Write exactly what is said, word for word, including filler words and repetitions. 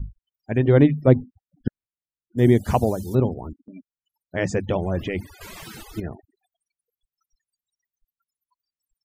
I didn't do any, like, maybe a couple, like, little ones. Like I said, don't let Jake, you know,